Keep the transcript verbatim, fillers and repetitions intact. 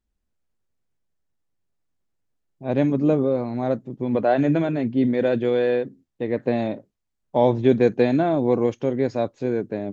अरे मतलब हमारा तो तुम्हें बताया नहीं था मैंने कि मेरा जो है क्या कहते हैं, ऑफ जो देते हैं ना वो रोस्टर के हिसाब से देते हैं।